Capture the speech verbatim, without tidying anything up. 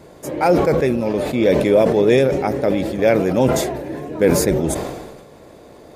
Alta tecnología que va a poder hasta vigilar de noche, persecución.